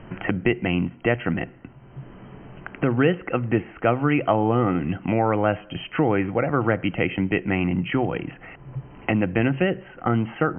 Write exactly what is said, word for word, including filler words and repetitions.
to Bitmain's detriment. The risk of discovery alone more or less destroys whatever reputation Bitmain enjoys, and the benefits, uncertain.